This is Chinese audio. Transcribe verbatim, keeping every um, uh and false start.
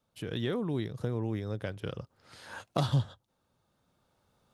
觉得也有露营，很有露营的感觉了啊。